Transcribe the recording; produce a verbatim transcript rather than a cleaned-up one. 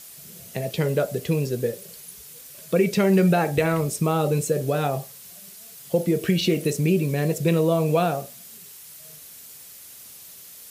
and I turned up the tunes a bit. But he turned them back down, smiled, and said, "Wow, hope you appreciate this meeting, man. It's been a long while."